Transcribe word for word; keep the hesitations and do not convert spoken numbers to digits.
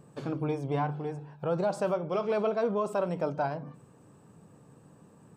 Jharkhand police, Bihar police, रोजगार सेवक, block level का भी बहुत सारा निकलता है।